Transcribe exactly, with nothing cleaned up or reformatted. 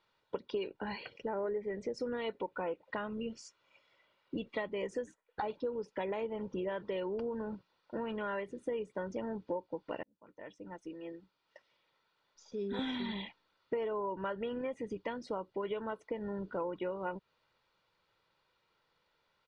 porque ay, la adolescencia es una época de cambios y tras de eso es- hay que buscar la identidad de uno. Bueno, a veces se distancian un poco para encontrarse en a sí mismo, Sí, sí. pero más bien necesitan su apoyo más que nunca, o yo.